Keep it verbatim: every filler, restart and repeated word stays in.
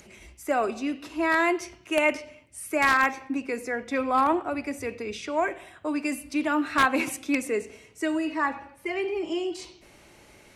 So you can't get sad because they're too long or because they're too short or because you don't have excuses. So we have seventeen inch